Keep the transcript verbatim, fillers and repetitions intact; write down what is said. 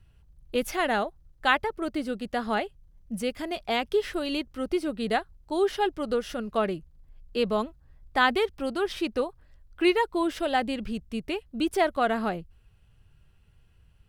এছাড়াও, কাটা প্রতিযোগিতা হয়, যেখানে একই শৈলীর প্রতিযোগীরা কৌশল প্রদর্শন করে এবং তাদের প্রদর্শিত ক্রীড়াকৌশলাদির ভিত্তিতে বিচার করা হয়।